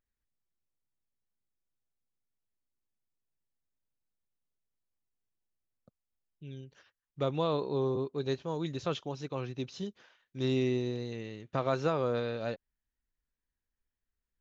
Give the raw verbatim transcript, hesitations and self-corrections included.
Hmm. Bah moi, ho- honnêtement, oui, le dessin, j'ai commencé quand j'étais petit, mais par hasard, euh,